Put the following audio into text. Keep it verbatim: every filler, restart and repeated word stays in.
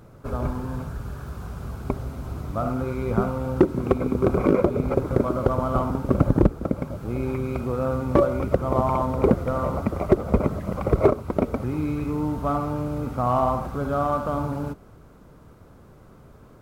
Bandehang Sri-Bhakti-Padakamalam Sri-Gurum Vaishnavang Sri-Rupang Saprajatam